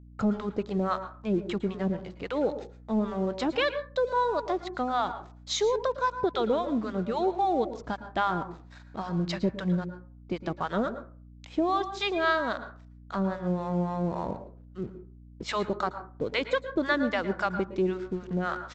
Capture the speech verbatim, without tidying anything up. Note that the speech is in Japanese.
感動的な、ね、一曲になるんですけど、あのジャケットも確かショートカットとロングの両方を使ったあのジャケットになってたかな。表紙があのー、ショートカットでちょっと涙浮かべてる風な